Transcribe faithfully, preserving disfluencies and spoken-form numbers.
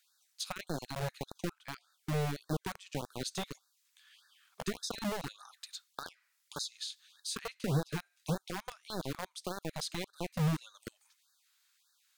trækket i den her katapult her med, med bungee jump elastikker. Og det er ikke så middelalderagtigt. Nej, præcis. Så Egghead, han, han drømmer egentlig om stadigvæk at skabe et rigtigt middelaldervåben.